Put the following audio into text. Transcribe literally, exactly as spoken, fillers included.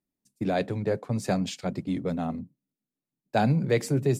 die Leitung der Konzernstrategie übernahm. Dann wechselte